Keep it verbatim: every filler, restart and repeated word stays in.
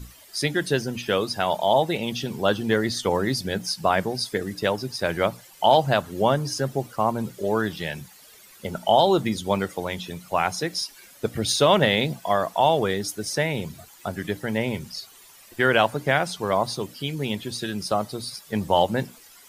Syncretism shows how all the ancient legendary stories, myths, Bibles, fairy tales, et cetera all have one simple common origin. In all of these wonderful ancient classics, the personae are always the same, under different names. Here at AlphaCast, we're also keenly interested in Santos' involvement